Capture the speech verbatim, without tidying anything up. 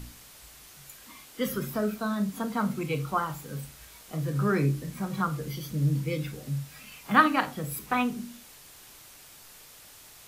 This was so fun. Sometimes we did classes as a group, and sometimes it was just an individual. And I got to spank